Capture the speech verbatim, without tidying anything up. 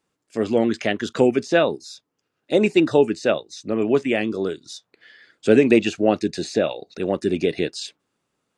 for as long as can, because COVID sells. Anything COVID sells, no matter what the angle is. So I think they just wanted to sell. They wanted to get hits.